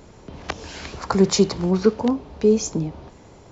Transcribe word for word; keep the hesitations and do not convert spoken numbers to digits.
включить музыку песни